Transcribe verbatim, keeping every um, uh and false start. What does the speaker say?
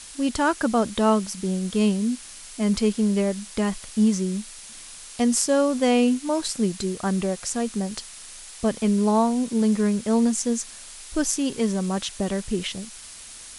We talk about dogs being game and taking their death easy, and so they mostly do under excitement, but in long, lingering illnesses, Pussy is a much better patient.